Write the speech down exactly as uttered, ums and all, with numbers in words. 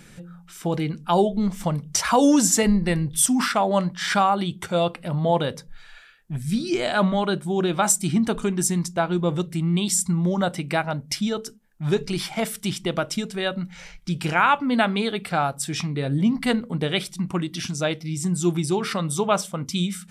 vor den Augen von tausenden Zuschauern Charlie Kirk ermordet. Wie er ermordet wurde, was die Hintergründe sind, darüber wird die nächsten Monate garantiert wirklich heftig debattiert werden. Die Graben in Amerika zwischen der linken und der rechten politischen Seite, die sind sowieso schon sowas von tief.